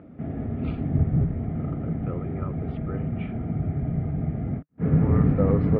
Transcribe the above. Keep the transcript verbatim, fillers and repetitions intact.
Uh, building out this bridge. More of those